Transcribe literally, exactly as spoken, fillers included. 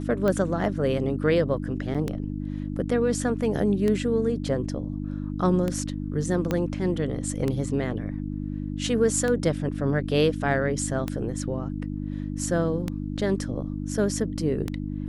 Fred was a lively and agreeable companion, but there was something unusually gentle, almost resembling tenderness in his manner. She was so different from her gay, fiery self in this walk, so gentle, so subdued,